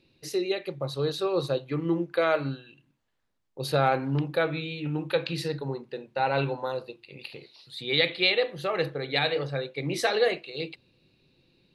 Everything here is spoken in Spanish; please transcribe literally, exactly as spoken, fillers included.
ese día que pasó eso, o sea, yo nunca, l- o sea, nunca vi, nunca quise como intentar algo más de que dije, pues, si ella quiere, pues sobres, pero ya de, o sea, de que a mí salga de que,